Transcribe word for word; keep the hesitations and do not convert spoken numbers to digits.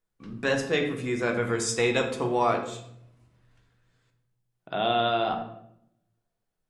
Best pay-per-views I've ever stayed up to watch. Uh,